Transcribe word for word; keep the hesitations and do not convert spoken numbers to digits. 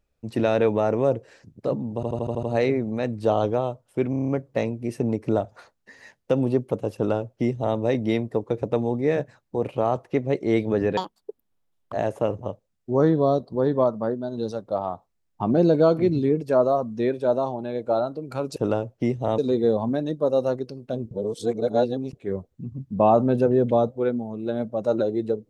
चिल्ला रहे हो बार बार। तब भाई मैं जागा, फिर मैं टैंकी से निकला। तब मुझे पता चला कि हाँ भाई गेम कब का खत्म हो गया है, और रात के भाई एक बज रहे हैं। ऐसा था। वही बात वही बात भाई, मैंने जैसा कहा, हमें लगा कि हम्म, लेट ज्यादा देर ज्यादा होने के कारण तुम घर चला कि हाँ। चले गए हो, हमें नहीं पता था कि तुम टंग भरोसे लगा जमी के हो। हम्म, बाद में जब ये बात पूरे मोहल्ले में पता लगी, जब